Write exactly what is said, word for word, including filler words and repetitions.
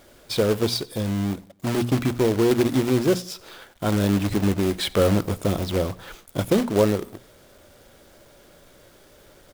service in making people aware that it even exists, and then you could maybe experiment with that as well. I think one of